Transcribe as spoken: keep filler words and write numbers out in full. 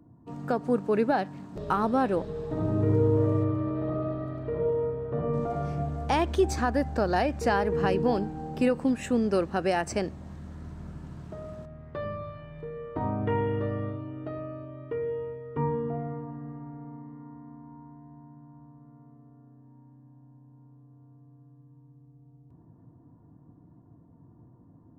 কাপুর পরিবার আবারও একই ছাদের তলায় চার ভাই বোন কিরকম সুন্দরভাবে আছেন।